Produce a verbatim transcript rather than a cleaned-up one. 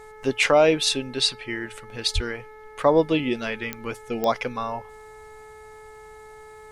The tribe soon disappeared from history, probably uniting with the Waccamaw.